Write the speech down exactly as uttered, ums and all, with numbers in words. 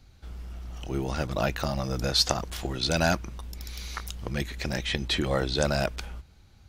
We will have an icon on the desktop for XenApp. We'll make a connection to our XenApp